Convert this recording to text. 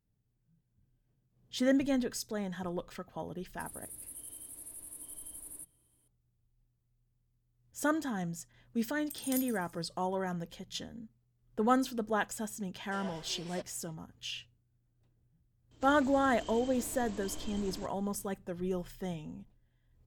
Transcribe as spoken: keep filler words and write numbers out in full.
She then began to explain how to look for quality fabric. Sometimes we find candy wrappers all around the kitchen, the ones for the black sesame caramels she likes so much. Ba Guai always said those candies were almost like the real thing,